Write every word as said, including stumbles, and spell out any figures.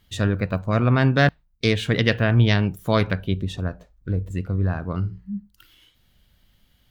képviselőket a parlamentben, és hogy egyáltalán milyen fajta képviselet létezik a világon.